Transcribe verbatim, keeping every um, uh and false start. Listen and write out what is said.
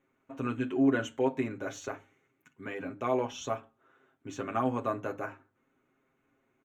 ottanut nyt uuden spotin tässä meidän talossa, missä mä nauhoitan tätä.